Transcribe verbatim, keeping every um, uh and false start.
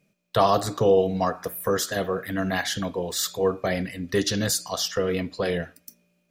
Dodd's goal marked the first ever international goal scored by an Indigenous Australian player.